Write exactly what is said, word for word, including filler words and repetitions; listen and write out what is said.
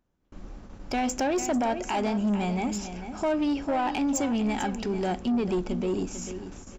There are stories about Adan Jimenez, Hori Hua, and Zarina Abdullah in the database.